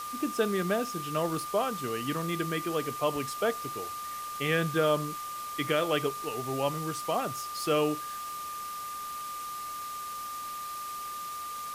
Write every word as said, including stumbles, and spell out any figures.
you can send me a message and I'll respond to it. You don't need to make it like a public spectacle. And um, it got like an overwhelming response. So